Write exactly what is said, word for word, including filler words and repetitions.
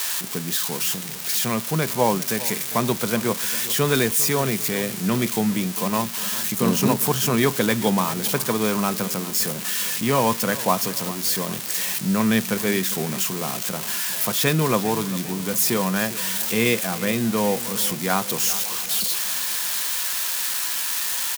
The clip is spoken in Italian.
di quel discorso. Ci sono alcune volte che quando per esempio ci sono delle azioni che non mi convincono, dicono sono, forse sono io che leggo male, aspetta che vado a vedere un'altra traduzione. Io ho tre quattro traduzioni, non ne preferisco una sull'altra. Facendo un lavoro di divulgazione e avendo studiato su